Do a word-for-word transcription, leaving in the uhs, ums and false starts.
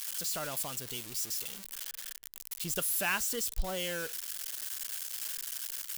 to start Alphonso Davies this game. He's the fastest player